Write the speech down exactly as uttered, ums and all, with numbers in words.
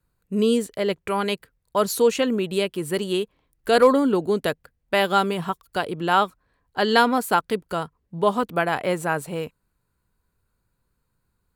نیز الیکٹرانک اور social media کے ذریعے کروڑوں لوگوں تک پیغام حق کا ابلاغ علامہ ثاقب کا بہت بڑا اعزاز ہے ۔